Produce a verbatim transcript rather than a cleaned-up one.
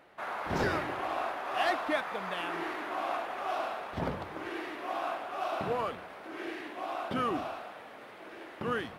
That kept him down. One, two, three.